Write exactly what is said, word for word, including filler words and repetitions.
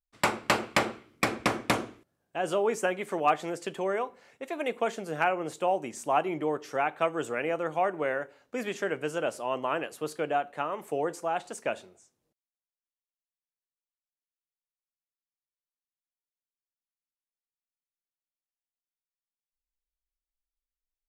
As always, thank you for watching this tutorial. If you have any questions on how to install the sliding door track covers or any other hardware, please be sure to visit us online at swisco.com forward slash discussions.